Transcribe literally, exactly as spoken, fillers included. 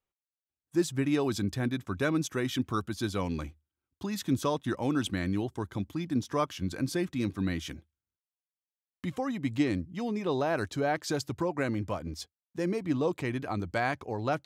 This video is intended for demonstration purposes only. Please consult your owner's manual for complete instructions and safety information. Before you begin, you will need a ladder to access the programming buttons. They may be located on the back or left